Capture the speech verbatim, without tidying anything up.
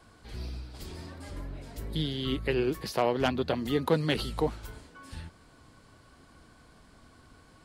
Y él estaba hablando también con México